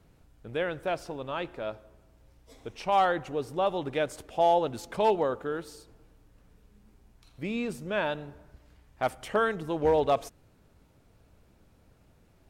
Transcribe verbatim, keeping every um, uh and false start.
And there in Thessalonica, the charge was leveled against Paul and his co-workers. These men have turned the world upside down.